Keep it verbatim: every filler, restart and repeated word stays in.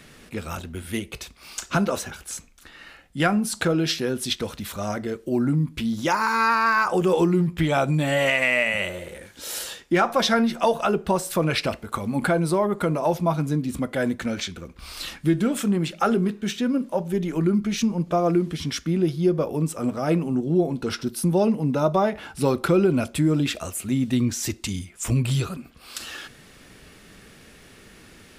gerade bewegt. Hand aufs Herz. Ganz Kölle stellt sich doch die Frage, Olympia oder Olympia? Nee. Ihr habt wahrscheinlich auch alle Post von der Stadt bekommen. Und keine Sorge, könnt ihr aufmachen, sind diesmal keine Knöllchen drin. Wir dürfen nämlich alle mitbestimmen, ob wir die Olympischen und Paralympischen Spiele hier bei uns an Rhein und Ruhr unterstützen wollen. Und dabei soll Köln natürlich als Leading City fungieren.